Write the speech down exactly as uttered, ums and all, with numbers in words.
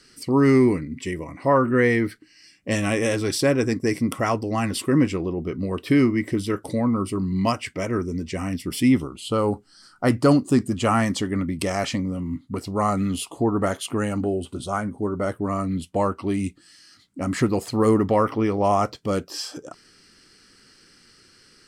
through and Javon Hargrave. And I, as I said, I think they can crowd the line of scrimmage a little bit more too, because their corners are much better than the Giants receivers. So I don't think the Giants are going to be gashing them with runs, quarterback scrambles, design quarterback runs, Barkley. I'm sure they'll throw to Barkley a lot, but